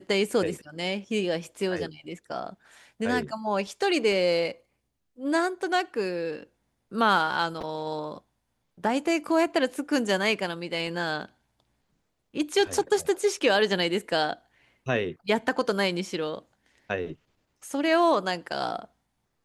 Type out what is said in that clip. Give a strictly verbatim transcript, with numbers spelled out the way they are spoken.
対そうですはい。よね。火が必要はい。じゃないですか。で、なんはい。かもう一人で、なんとなく、まあ、あの、大体こうやったらつくんじゃないかなみたいな、一応はい。ちょっとした知識はあるじゃないですか。はい。やったことないにしろ。はい。それをなんか、